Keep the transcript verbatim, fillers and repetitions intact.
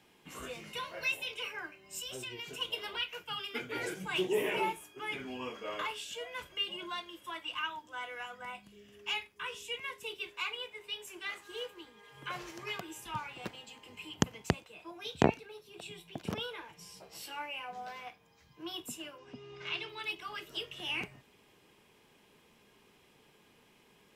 Don't listen to her. She shouldn't have taken the microphone in the first place. Yes, but I shouldn't have made you let me fly the owl bladder outlet. And I shouldn't have taken any of the things you guys gave me. I'm really sorry I made you compete for the ticket. But we tried to make you choose between us. Sorry, Owlette. Me too. I don't want to go if you care.